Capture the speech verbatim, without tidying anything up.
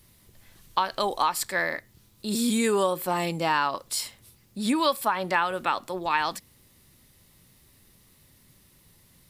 Oh, Oscar, you will find out. You will find out about the wild